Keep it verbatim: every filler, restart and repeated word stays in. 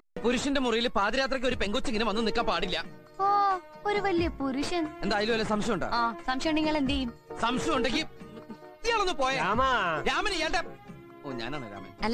പുരുഷന്റെ മുറിയിൽ പാതിരാത്രിക്ക് ഒരു പെങ്കൊച്ചിങ്ങനെ വന്ന് നിൽക്കാൻ പാടില്ല. ഓ, ഒരു വലിയ പുരുഷൻ. എന്തായാലും വല്ല സംശയം ഉണ്ടോ? ആ, സംശയം ഉണ്ടെങ്കിൽ എന്ത് ചെയ്യും? സംശയം ഉണ്ടെങ്കിൽ ഇയാളൊന്ന് പോയാ രാമൻ. ഇയാളുടെ ഓ ഞാനാണ് രാമൻ.